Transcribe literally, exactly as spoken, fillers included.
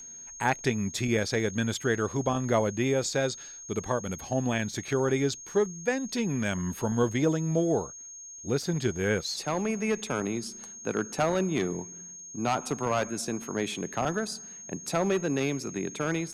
Acting T S A Administrator Juban Gawadia says the Department of Homeland Security is preventing them from revealing more. Listen to this. Tell me the attorneys that are telling you not to provide this information to Congress, and tell me the names of the attorneys